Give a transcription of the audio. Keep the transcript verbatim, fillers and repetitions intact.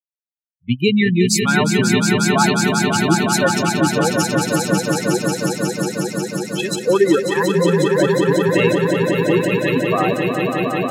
Begin your new smile Just order your